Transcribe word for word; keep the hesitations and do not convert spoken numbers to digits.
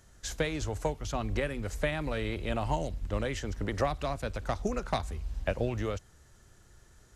This phase will focus on getting the family in a home. Donations can be dropped off at the Kahuna Coffee at Old U S